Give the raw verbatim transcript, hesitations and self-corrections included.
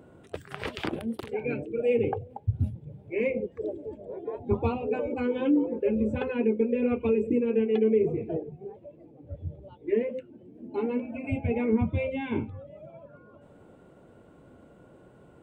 Tiga seperti ini. Oke. Kepalkan tangan dan di sana ada bendera Palestina dan Indonesia. Oke. Tangan kiri pegang H P-nya.